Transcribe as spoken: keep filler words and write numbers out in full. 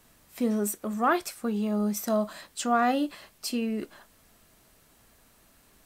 feels right for you. So try to